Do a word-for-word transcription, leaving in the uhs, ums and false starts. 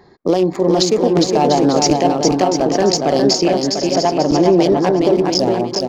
La informació publicada en el citat portal de transparència serà permanentment actualitzada.